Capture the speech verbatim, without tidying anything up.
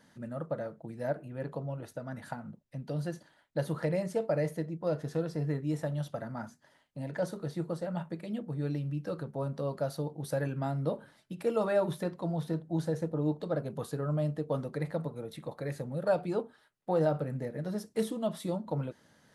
menor para cuidar y ver cómo lo está manejando. Entonces, la sugerencia para este tipo de accesorios es de diez años para más. En el caso que su hijo sea más pequeño, pues yo le invito a que pueda en todo caso usar el mando y que lo vea usted cómo usted usa ese producto para que posteriormente, cuando crezca, porque los chicos crecen muy rápido, pueda aprender. Entonces, es una opción, como le